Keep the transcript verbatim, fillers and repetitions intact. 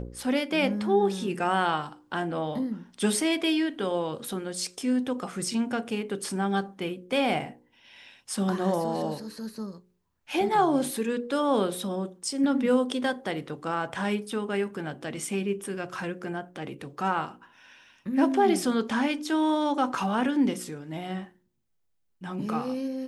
それうーで頭皮ん。があのうん。女性で言うとその子宮とか婦人科系とつながっていて、そああ、そうそうそうのそうそう。ヘそうだね。ナをするとそっちのうん。病気だったりとか体調が良くなったり生理痛が軽くなったりとか、うやっぱりそん。の体調が変わるんですよね。なんか。へえ。